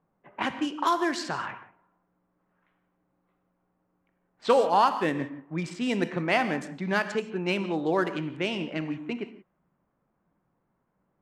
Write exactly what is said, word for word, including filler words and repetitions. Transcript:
at the other side. So often we see in the commandments, do not take the name of the Lord in vain, and we think it